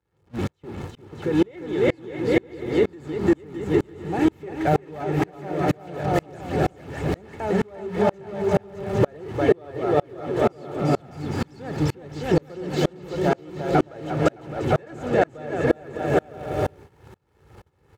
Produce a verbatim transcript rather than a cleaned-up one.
kalle ni yanzu yadda zai mahaifiyar karuwa